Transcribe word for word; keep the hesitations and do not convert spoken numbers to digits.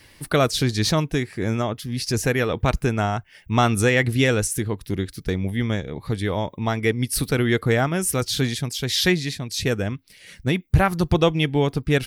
w lat sześćdziesiątych. No oczywiście serial oparty na mandze, jak wiele z tych, o których tutaj mówimy. Chodzi o mangę Mitsuteru Yokoyamy z lat sześćdziesiąt sześć sześćdziesiąt siedem. No i prawdopodobnie było to pierwsze